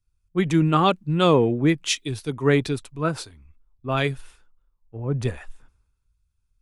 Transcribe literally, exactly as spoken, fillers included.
We do not know which is the greatest blessing, life or death.